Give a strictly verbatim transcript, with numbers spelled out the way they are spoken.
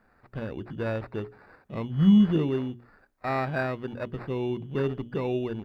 transparent with you guys, because um, usually I have an episode ready to go and